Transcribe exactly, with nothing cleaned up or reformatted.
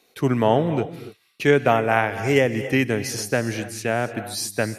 tout le monde que dans la réalité d'un système judiciaire et du système